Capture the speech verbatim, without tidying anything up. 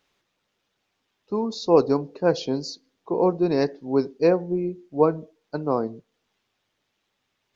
Two sodium cations coordinate with every one anion.